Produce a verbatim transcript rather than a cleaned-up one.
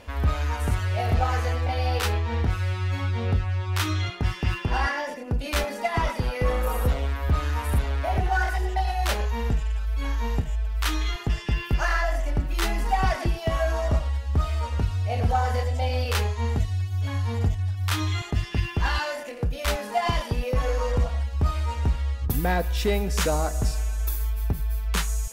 It wasn't me. I'm as confused as you. It wasn't me. I'm as confused as you. It wasn't me. I was confused as you. Matching socks.